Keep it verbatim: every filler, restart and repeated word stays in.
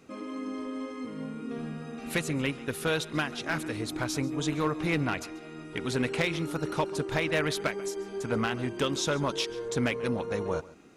Fittingly, the first match after his passing was a European night. It was an occasion for the Kop to pay their respects to the man who'd done so much to make them what they were.